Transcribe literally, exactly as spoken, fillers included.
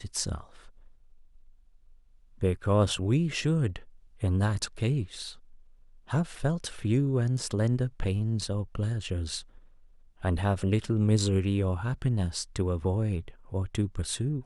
itself. Because we should, in that case, have felt few and slender pains or pleasures, and have little misery or happiness to avoid or to pursue.